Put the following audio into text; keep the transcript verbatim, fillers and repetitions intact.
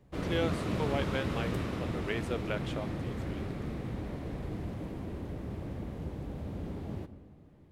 Clear super wide band mic on the Razer Blackshark D three.